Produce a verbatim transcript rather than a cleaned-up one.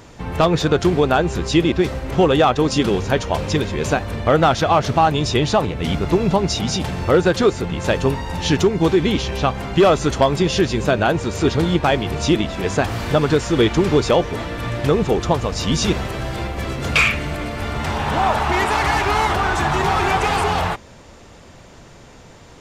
当时的中国男子接力队破了亚洲纪录才闯进了决赛，而那是二十八年前上演的一个东方奇迹。而在这次比赛中，是中国队历史上第二次闯进世锦赛男子四乘一百米的接力决赛。那么这四位中国小伙能否创造奇迹呢？比赛开始，我要选地方。